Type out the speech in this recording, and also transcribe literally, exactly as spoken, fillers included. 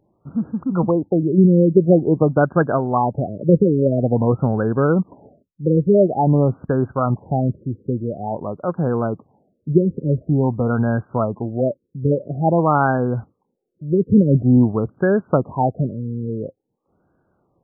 the weight thing, you know, it's like, it's like that's like a lot, to, that's a lot of emotional labor. But I feel like I'm in a space where I'm trying to figure out, like, okay, like, yes, I feel bitterness, like, what, the, how do I, what can I do with this? Like, how can I